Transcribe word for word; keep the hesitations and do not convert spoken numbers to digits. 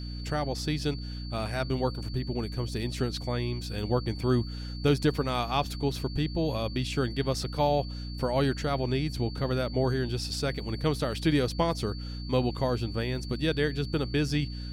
travel season. Uh, have been working for people when it comes to insurance claims and working through those different uh, obstacles for people. Uh, be sure and give us a call for all your travel needs. We'll cover that more here in just a second when it comes to our studio sponsor, Mobile Cars and Vans. But yeah, Derek, just been a busy